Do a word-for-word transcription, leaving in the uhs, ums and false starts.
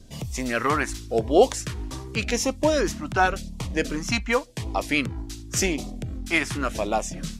sin errores o bugs y que se puede disfrutar de principio a fin. Sí, es una falacia.